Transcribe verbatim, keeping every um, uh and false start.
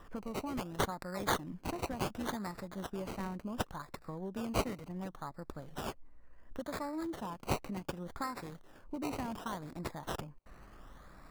For performing this operation, such recipes or methods as we have found most practical will be inserted in their proper place. But the following facts connected with coffee will be found highly interesting.